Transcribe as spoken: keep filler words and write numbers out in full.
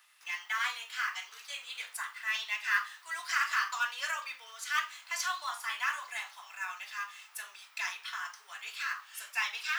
งั้นได้เลยค่ะงั้นมื้อเย็นนี้เดี๋ยวจัดให้นะคะคุณลูกค้าค่ะตอนนี้เรามีโปรโมชั่นถ้าเช่ามอเตอร์ไซค์หน้าโรงแรมของเรานะคะจะมีไกด์พาทัวร์ด้วยค่ะสนใจไหมคะ